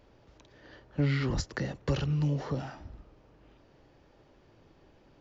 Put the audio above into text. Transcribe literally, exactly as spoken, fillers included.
жесткая порнуха